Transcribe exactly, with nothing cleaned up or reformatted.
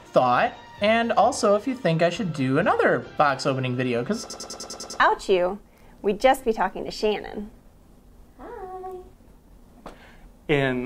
thought, and also if you think I should do another box opening video, because... Ouch you. We'd just be talking to Shannon. Hi. In